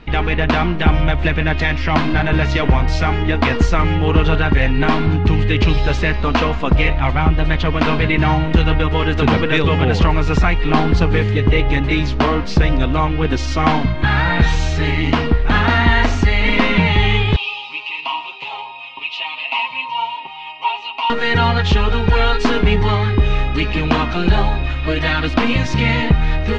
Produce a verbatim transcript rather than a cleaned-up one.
Down with a dum dum and flipping a tantrum. None unless you want some, you'll get some. Models of the venom. Tuesday troops the set, don't you forget. Around the metro and already known. To the billboard is the weapon that's global as strong as a cyclone. So if you're digging these words, sing along with the song. I see, I see. We can overcome, reach out to everyone. Rise above it all and show the world to be one. We can walk alone without us being scared. Through